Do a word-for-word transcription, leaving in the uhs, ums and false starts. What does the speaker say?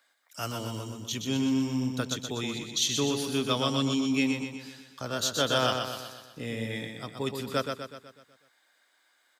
あの自分たちこういう指導する側の人間からしたら、えー、あこいつが